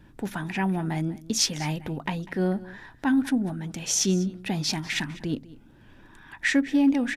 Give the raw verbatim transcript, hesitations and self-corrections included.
不妨让我们一起来读哀歌，帮助我们的心转向上帝。诗篇六十